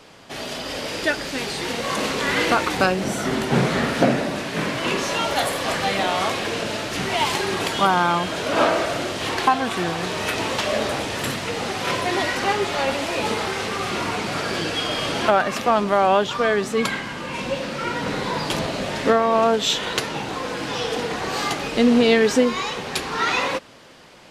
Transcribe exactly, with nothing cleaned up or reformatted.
Duck face. Duck face. Are you sure that's what they are? Yeah. Wow. Colours really. They're not tails over here. Alright, let's find Raj. Where is he? Raj. In here, is he?